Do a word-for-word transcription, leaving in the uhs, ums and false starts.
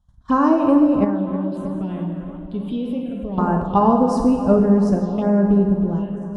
High in the air rose the fire, diffusing abroad all the sweet odors of Araby the Black.